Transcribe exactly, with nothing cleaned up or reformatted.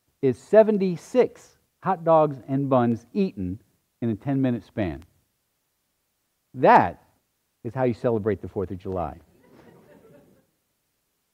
is seventy-six hot dogs and buns eaten in a ten-minute span. That is how you celebrate the fourth of July.